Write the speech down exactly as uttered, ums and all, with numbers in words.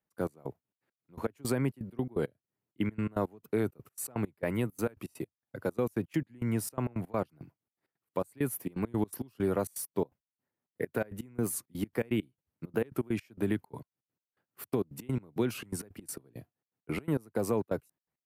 сказал. Но хочу заметить другое. Именно вот этот, самый конец записи, оказался чуть ли не самым важным. Впоследствии мы его слушали раз сто. Это один из якорей, но до этого еще далеко. В тот день мы больше не записывали. Женя заказал такси.